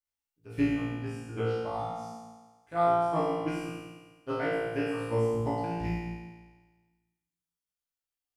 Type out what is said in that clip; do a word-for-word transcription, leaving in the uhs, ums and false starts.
Da fehlt noch 'n bisschen der Spaß. Klar, ist noch 'n bisschen, ne, einfach letztlich was kommt hinten.